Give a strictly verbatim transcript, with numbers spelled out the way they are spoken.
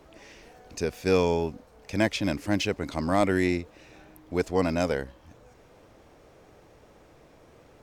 to feel connection and friendship and camaraderie with one another.